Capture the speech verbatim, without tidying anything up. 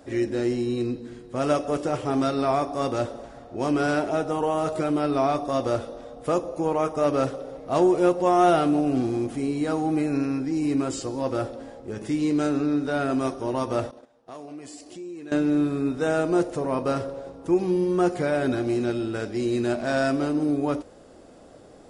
جدين فلاقتحم العقبة وما أدراك ما العقبة فك رقبة أو إطعام في يوم ذي مسغبة يتيما ذا مقربة أو مسكينا ذا متربة ثم كان من الذين آمنوا